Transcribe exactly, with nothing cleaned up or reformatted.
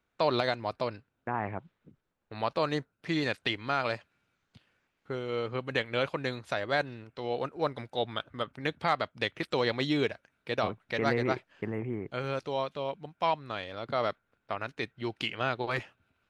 ต้นแล้วกันหมอต้นได้ครับหมอต้นนี่พี่เนี่ยติ่มมากเลยคือคือเป็นเด็กเนิร์ดคนหนึ่งใส่แว่นตัวอ้วนๆกลมๆอ่ะแบบนึกภาพแบบเด็กที่ตัวยังไม่ยืดอ่ะเก็ตดโอ้อกเก็ตว่าเก็ตเลยพี่เก็ตว่าเก็ตเลยพี่เออตัวตัวป้อมๆหน่อยแล้วก็แบบตอนนั้นติดยูกิมากเว้ย